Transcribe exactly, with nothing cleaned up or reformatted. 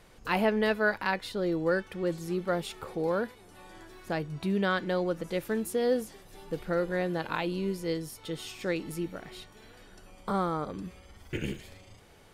I have never actually worked with ZBrush Core, so I do not know what the difference is. The program that I use is just straight ZBrush. Um,